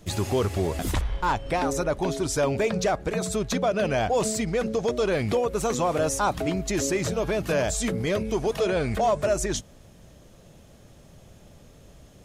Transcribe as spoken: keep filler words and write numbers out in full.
do corpo. A Casa da Construção vende a preço de banana. O Cimento Votoran, todas as obras a vinte e seis reais e noventa centavos. Cimento Votoran, obras